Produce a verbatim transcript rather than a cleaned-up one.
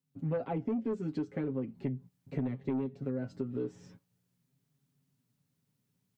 but I think this is just kind of like con- connecting it to the rest of this.